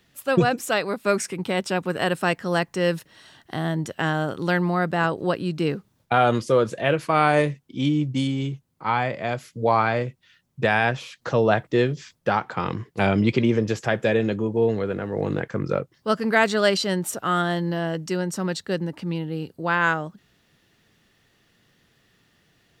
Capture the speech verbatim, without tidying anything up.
It's the website where folks can catch up with Edify Collective and uh, learn more about what you do. Um, so it's Edify, E D I F Y dash collective dot com. Um, you can even just type that into Google and we're the number one that comes up. Well, congratulations on uh, doing so much good in the community. Wow.